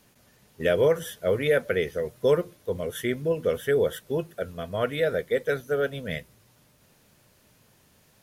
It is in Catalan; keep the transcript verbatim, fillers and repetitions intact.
Llavors hauria pres el corb com el símbol del seu escut en memòria d'aquest esdeveniment.